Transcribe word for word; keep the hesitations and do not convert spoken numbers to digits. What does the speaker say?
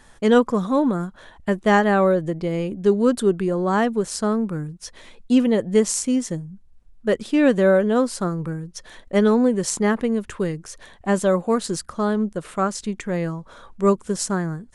In Oklahoma, at that hour of the day, the woods would be alive with songbirds, even at this season. But here there are no songbirds, and only the snapping of twigs, as our horses climbed the frosty trail, broke the silence.